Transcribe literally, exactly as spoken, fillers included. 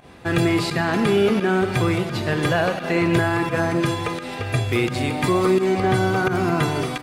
निशानी ना कोई छल्ला ते ना गानी पेजी कोई ना